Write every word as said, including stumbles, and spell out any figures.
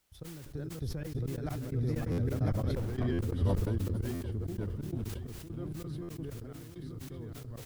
سنة التسعيد هي العمل